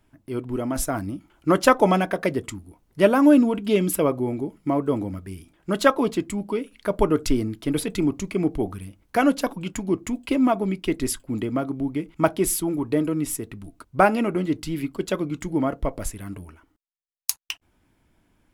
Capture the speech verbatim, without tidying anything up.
e od bura masani, nochako mana kaka jatugo. Jalang'o en wuod Games Wagongo ma odongo Mabei. Nochako weche tuke kapod otin kendo setimo tuke mopogre. Ka nochako gi tugo tuke mago mikete skunde mag buge ma kisungu dendo ni setbook. Bang'e nodonje T V kochako gi tugo mar Papa Sirandula.